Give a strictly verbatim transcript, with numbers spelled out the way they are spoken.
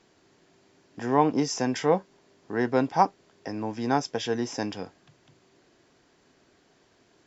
Jurong East Central Raeburn Park and Novena Specialist Centre